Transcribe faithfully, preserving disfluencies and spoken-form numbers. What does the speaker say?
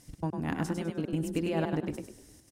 många, alltså det är väldigt inspirerande.